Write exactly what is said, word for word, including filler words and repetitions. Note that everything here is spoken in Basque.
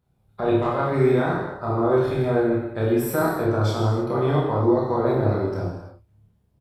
Aipagarri dira Ama Birjinaren eliza eta San Antonio Paduakoaren ermita.